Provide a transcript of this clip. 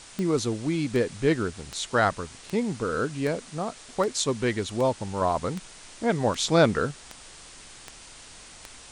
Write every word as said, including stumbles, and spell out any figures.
He was a wee bit bigger than Scrapper the Kingbird, yet not quite so big as Welcome Robin, and more slender.